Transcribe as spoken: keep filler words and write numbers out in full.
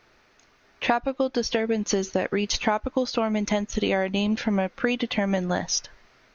Tropical disturbances that reach tropical storm intensity are named from a predetermined list.